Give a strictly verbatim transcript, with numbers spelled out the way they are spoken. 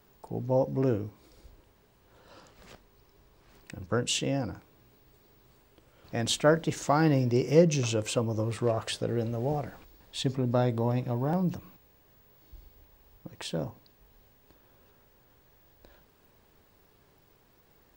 cobalt blue, and burnt sienna. And start defining the edges of some of those rocks that are in the water, simply by going around them, like so.